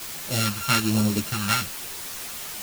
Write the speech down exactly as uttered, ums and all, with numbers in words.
and how you want to come back.